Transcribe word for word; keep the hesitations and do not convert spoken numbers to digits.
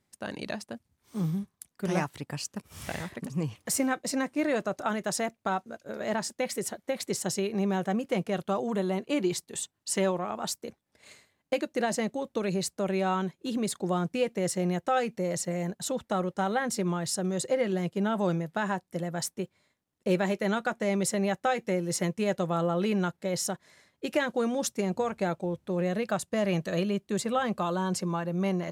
jostain idästä. Mm-hmm. Kyllä. Tai Afrikasta. Tai Afrikasta. Niin. Sinä, sinä kirjoitat, Anita Seppä, erässä tekstissä, tekstissäsi nimeltä Miten kertoa uudelleen edistys seuraavasti. Egyptiläiseen kulttuurihistoriaan, ihmiskuvaan, tieteeseen ja taiteeseen suhtaudutaan länsimaissa myös edelleenkin avoimen vähättelevästi, ei vähiten akateemisen ja taiteellisen tietovallan linnakkeissa, ikään kuin mustien korkeakulttuuri ja rikas perintö ei liittyisi lainkaan länsimaiden